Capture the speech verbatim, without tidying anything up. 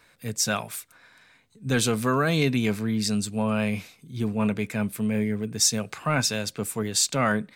itself. There's a variety of reasons why you want to become familiar with the sale process before you start.